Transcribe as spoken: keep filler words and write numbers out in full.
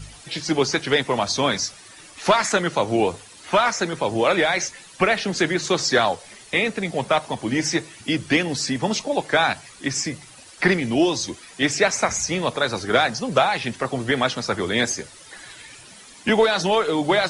Se você tiver informações, faça-me o favor, faça-me o favor. Aliás, preste um serviço social, entre em contato com a polícia e denuncie. Vamos colocar esse criminoso, esse assassino atrás das grades. Não dá, gente, para conviver mais com essa violência. E o Goiás, o Goiás